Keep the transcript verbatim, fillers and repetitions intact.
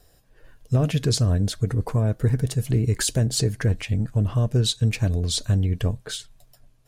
Larger designs would require prohibitively expensive dredging on harbours and channels and new docks.